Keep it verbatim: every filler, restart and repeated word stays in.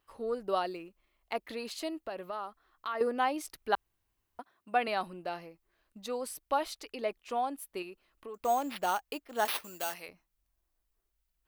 ਖੋਲ ਦੁਆਲੇ ਐਕ੍ਰੇਸ਼ਨ ਪ੍ਰਵਾਹ ਆਇਓਨਾਈਜ਼ਡ ਪਲਾਜ਼ਮਾ ਬਣਿਆ ਹੁੰਦਾ ਹੈ, ਜੋ ਸਪੱਸ਼ਟ ਇਲੈਕਟ੍ਰੌਨਜ਼ ਤੇ ਪ੍ਰੋਟੋਨਜ਼ ਦਾ ਇੱਕ ਰੱਥ ਹੁੰਦਾ ਹੈ।